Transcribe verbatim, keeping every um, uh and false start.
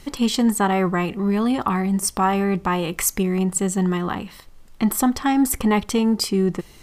Meditations that I write really are inspired by experiences in my life, and sometimes connecting to the